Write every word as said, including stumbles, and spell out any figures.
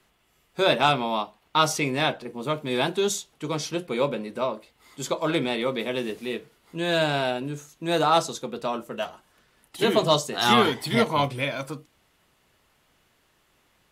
Hør her, mamma. Jeg har signert en kontrakt med Juventus. Du kan slutte på jobben i dag. Du skal aldri mer jobbe i hele ditt liv. Nå er, nå, nå er det jeg som skal betale for deg. Det er fantastisk. Tror du han gleder?